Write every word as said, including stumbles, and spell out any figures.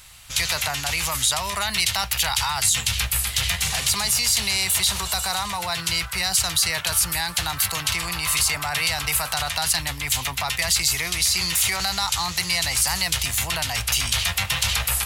Eto Antananarivo amin'izao raha ny tatitra azo. Tsy maintsy isy ny fisondrotan-karama ho an'ny mpiasa misehatra tsy miankina amin'ny fotoana teo ny V C M R andefa taratasy any amin'ny vondrom-pampiasa izy ireo isin'ny fihaonana andiniana izany amin'ity volana ity.